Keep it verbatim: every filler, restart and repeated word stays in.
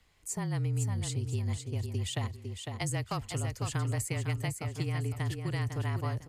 szellemi minőségének kérdése. Ezzel kapcsolatosan beszélgetek a kiállítás kurátorával,